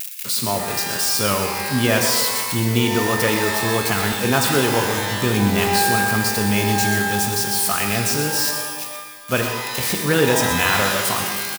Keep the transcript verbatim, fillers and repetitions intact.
small business. So yes, you need to look at your accrual accounting, and that's really what we're doing next when it comes to managing your business's finances. But it, it really doesn't matter if on